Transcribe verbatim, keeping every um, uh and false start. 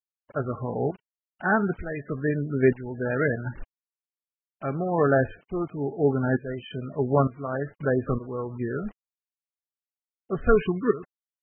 as a whole, and the place of the individual therein. A more or less total organization of one's life based on the worldview. A social group